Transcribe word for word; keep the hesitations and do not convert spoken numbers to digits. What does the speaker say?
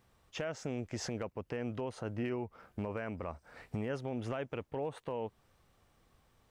česen, ki sem ga potem dosadil novembra. In jaz bom zdaj preprosto